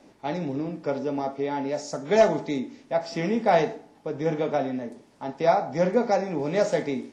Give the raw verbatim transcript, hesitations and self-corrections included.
आणि म्हणून कर्जमाफी आणि या सगळ्या गोष्टी या क्षणिक आहेत पण दीर्घकालीन आहेत आणि त्या दीर्घकालीन होण्यासाठी